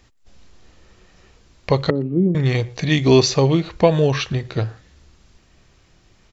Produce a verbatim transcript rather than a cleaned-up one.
покажи мне три голосовых помощника